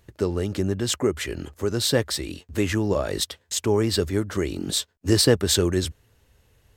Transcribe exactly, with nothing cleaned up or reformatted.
the link in the description for the sexy, visualized stories of your dreams. This episode is